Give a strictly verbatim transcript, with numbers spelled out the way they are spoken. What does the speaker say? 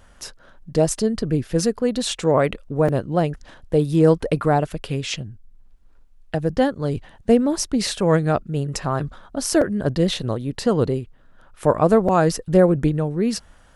destined to be physically destroyed when at length they yield a gratification. Evidently, they must be storing up meantime a certain additional utility, for otherwise there would be no reason